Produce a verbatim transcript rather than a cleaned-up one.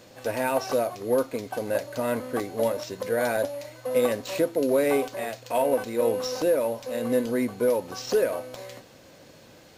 the house up working from that concrete once it dried, and chip away at all of the old sill and then rebuild the sill.